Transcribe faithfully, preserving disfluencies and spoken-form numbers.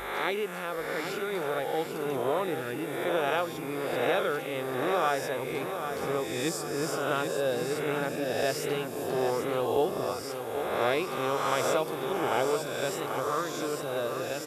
I didn't have a criteria what I ultimately wanted, and I didn't figure that out until we were together and realized that, okay, you know, this this is not uh, this may not be the best thing for, you know, both of us, right? You know, myself included. I wasn't the best thing for her, and she wasn't the best.